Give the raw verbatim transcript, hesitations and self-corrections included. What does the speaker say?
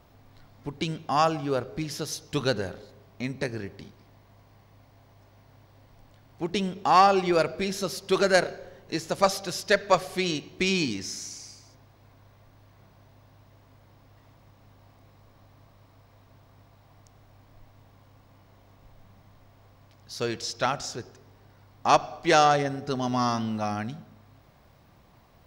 putting all your pieces together, integrity. Putting all your pieces together is the first step of peace. So it starts with Apyayantu mamangani